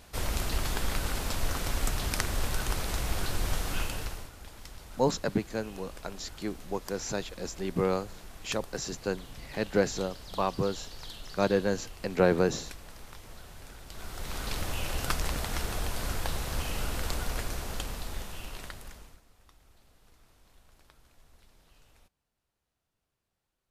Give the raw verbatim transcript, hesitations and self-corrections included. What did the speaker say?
Most applicants were unskilled workers such as labourers, shop assistants, hairdressers, barbers, gardeners, and drivers.